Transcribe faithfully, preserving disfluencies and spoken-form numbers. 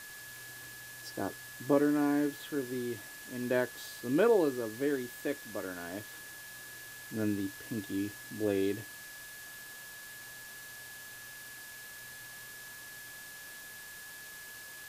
It's got butter knives for the index. The middle is a very thick butter knife. And then the pinky blade.